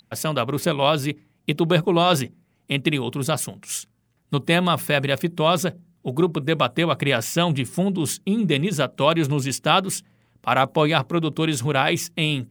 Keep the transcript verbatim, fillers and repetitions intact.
ação da brucelose e tuberculose, entre outros assuntos. No tema febre aftosa, o grupo debateu a criação de fundos indenizatórios nos estados para apoiar produtores rurais em